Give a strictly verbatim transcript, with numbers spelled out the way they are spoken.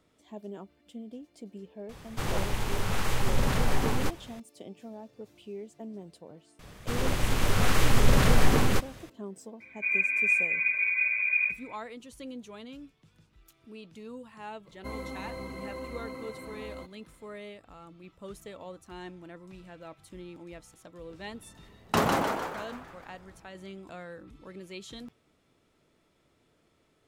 have an opportunity to be heard and celebrated, giving a chance to interact with peers and mentors. A member of the council had this to say. If you are interested in joining, we do have general chat. We have Q R codes for it, a link for it. Um, we post it all the time whenever we have the opportunity, when we have several events. We're advertising our organization.